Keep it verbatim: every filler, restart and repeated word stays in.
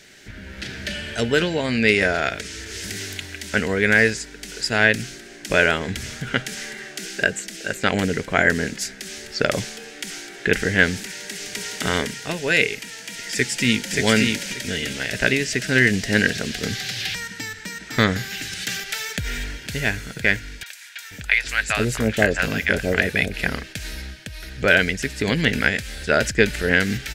a little on the uh, unorganized side, but um, that's that's not one of the requirements. So good for him. Um, oh wait, sixty-one million. I thought he was six hundred ten or something. Huh. Yeah. Okay. I guess when I saw I this, I had like a my bank account. But I mean, sixty-one million, my so that's good for him.